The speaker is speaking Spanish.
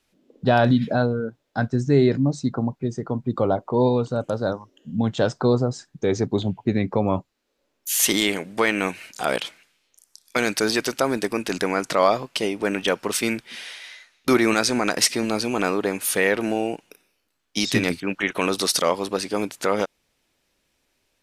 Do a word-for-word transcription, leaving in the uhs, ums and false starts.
Ya al- al- antes de irnos, sí, como que se complicó la cosa, pasaron muchas cosas, entonces se puso un poquito incómodo. Sí, bueno, a ver. Bueno, entonces yo te, también te conté el tema del trabajo, que ahí, bueno, ya por fin duré una semana, es que una semana duré enfermo y tenía Sí, que cumplir con los dos trabajos, básicamente trabajé